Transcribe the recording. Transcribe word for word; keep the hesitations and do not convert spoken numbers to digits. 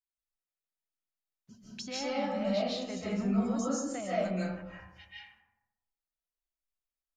Pierre Neige fait de nombreuses scènes.